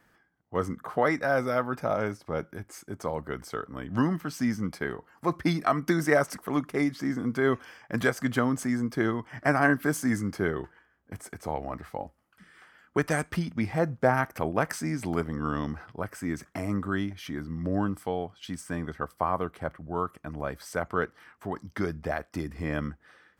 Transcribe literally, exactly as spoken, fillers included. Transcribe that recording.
Wasn't quite as advertised, but it's it's all good, certainly. Room for season two. Look, Pete, I'm enthusiastic for Luke Cage season two, and Jessica Jones season two, and Iron Fist season two. It's it's all wonderful. With that, Pete, we head back to Lexi's living room. Lexi is angry. She is mournful. She's saying that her father kept work and life separate for what good that did him.